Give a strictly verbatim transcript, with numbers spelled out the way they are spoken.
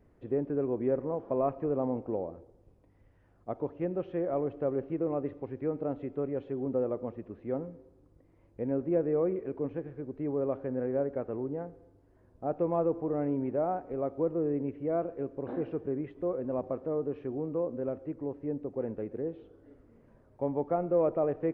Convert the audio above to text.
Presidente del Gobierno, Palacio de la Moncloa. Acogiéndose a lo establecido en la disposición transitoria segunda de la Constitución, en el día de hoy el Consejo Ejecutivo de la Generalidad de Cataluña ha tomado por unanimidad el acuerdo de iniciar el proceso previsto en el apartado de segundo del artículo ciento cuarenta y tres, convocando a tal efecto